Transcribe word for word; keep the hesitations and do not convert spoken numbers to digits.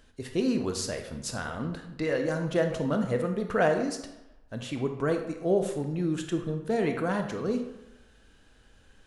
If he was safe and sound, dear young gentleman, heaven be praised, and she would break the awful news to him very gradually.